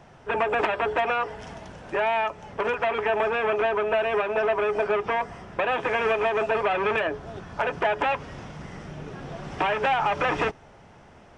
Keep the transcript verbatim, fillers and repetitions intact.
मध्ये सातत्यानं या पुणे तालुक्यामध्ये वनराई बंधारे बांधण्याचा प्रयत्न करतो। बऱ्याच ठिकाणी वनराई बंधारे बांधलेले आहेत आणि त्याचा फायदा आपल्या